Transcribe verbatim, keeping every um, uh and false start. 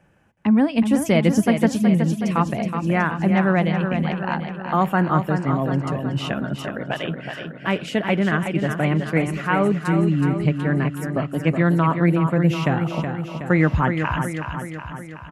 I'm really interested. I'm really it's just like such a unique topic. topic. Yeah. I've yeah. never read anything, anything like that. that. I'll find author's name. I'll link to it in the show notes, everybody. I should. I didn't ask you this, but I am curious. How do you pick your next book? Like if you're not reading for the show, for your podcast.